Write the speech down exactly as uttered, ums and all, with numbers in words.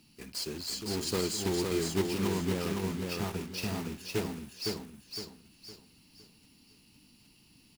Also saw the original American Charlie Charlie film.